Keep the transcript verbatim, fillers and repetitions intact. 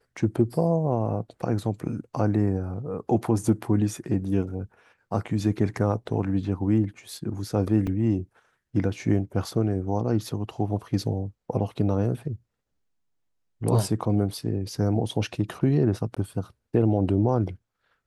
Tu peux pas, euh, par exemple, aller euh, au poste de police et dire, euh, accuser quelqu'un à tort, lui dire oui, tu sais, vous savez, lui, il a tué une personne et voilà, il se retrouve en prison alors qu'il n'a rien fait. Là, Ouais. c'est quand même, c'est, c'est un mensonge qui est cruel et ça peut faire tellement de mal.